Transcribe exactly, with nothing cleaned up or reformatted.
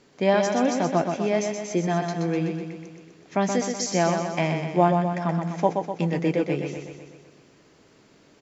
There are stories about T S Sinnathuray, Francis Seow, and Wan Kam Fook in the database.